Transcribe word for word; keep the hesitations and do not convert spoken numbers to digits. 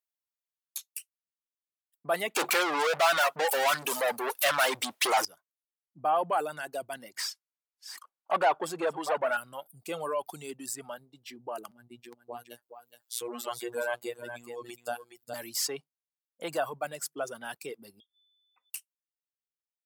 banye keke ruo ebe a na-akpọ Owando maọbụ M I B Plaza, baa ụgbọala na-aga Banex. Ọ ga-akwụsị gị ebe ụzọ gbara anọ nke nwere ọkụ na-eduzi ma ndị ji ụgbọala ma ndị ji ụgbọala soro ụzọ nke gara aga ebe n'ihu mita narị ise. Ị ga-ahụ Banex Plaza n'aka ekpe gị.